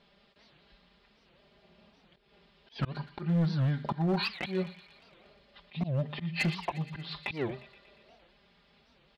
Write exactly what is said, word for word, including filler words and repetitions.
Сюрпризы игрушки в кинетическом песке.